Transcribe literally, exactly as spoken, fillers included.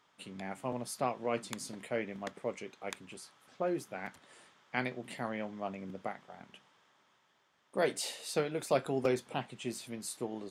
Now, if I want to start writing some code in my project, I can just close that and it will carry on running in the background. Great, so it looks like all those packages have installed as